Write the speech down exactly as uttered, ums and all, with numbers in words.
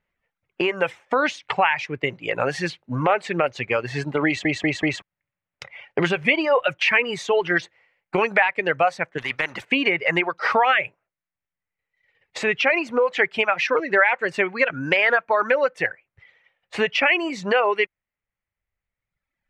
In the first clash with India, now this is months and months ago, this isn't the recent, recent, recent, there was a video of Chinese soldiers going back in their bus after they'd been defeated, and they were crying. So the Chinese military came out shortly thereafter and said, we got to man up our military. So the Chinese know that